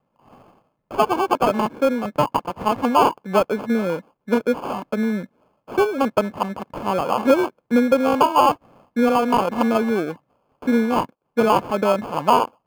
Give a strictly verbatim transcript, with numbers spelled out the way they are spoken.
ถ้าจะให้เข้าใจมากขึ้นมันก็อาจจะใช้คำว่า what is new what is happening ซึ่งมันเป็นคำทักทายแหละเฮ้ยมึงเป็นไงบ้างวะมีอะไรใหม่ทำอะไรอยู่จริงอ่ะเวลาเขาเดินถามว่า